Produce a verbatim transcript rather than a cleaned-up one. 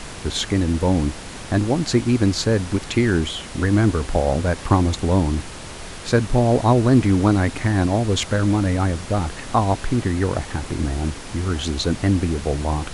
with skin and bone, and once he even said with tears, "Remember, Paul, that promised loan." Said Paul, "I'll lend you when I can all the spare money I have got." Ah, Peter, you're a happy man. Yours is an enviable lot.